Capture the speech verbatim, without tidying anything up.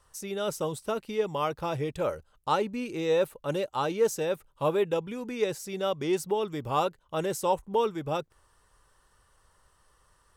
સીના સંસ્થાકીય માળખા હેઠળ, આઈબીએએફ અને આઈએસએફ હવે ડબલ્યુબીએસસીના બેઝબોલ વિભાગ અને સોફ્ટબોલ વિભાગ